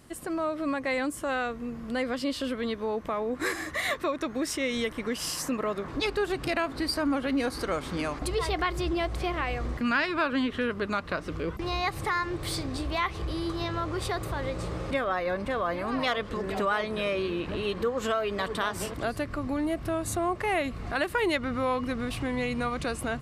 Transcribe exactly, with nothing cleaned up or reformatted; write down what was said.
Jestem mało wymagająca. Najważniejsze, żeby nie było upału w autobusie i jakiegoś smrodu. Niektórzy kierowcy są może nieostrożni. Drzwi się bardziej nie otwierają. Najważniejsze, żeby na czas był. Nie, ja stałam przy drzwiach i nie mogły się otworzyć. Działają, działają. W miarę punktualnie i, i dużo i na czas. A tak ogólnie to są okej. Ale fajnie by było, gdybyśmy mieli nowoczesne.